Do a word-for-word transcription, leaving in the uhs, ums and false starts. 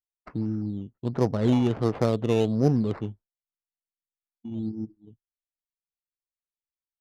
un otro país, o sea, otro mundo, sí. Y